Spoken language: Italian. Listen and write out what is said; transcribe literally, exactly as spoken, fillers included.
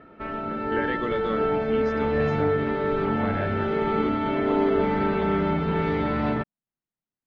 La regola d'oro di Cristo è stata non fare agli altri quello che non vuoi fare a te.